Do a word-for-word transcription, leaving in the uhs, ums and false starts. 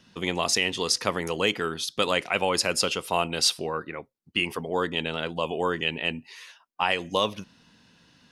living in Los Angeles covering the Lakers, but like I've always had such a fondness for, you know, being from Oregon, and I love Oregon, and I loved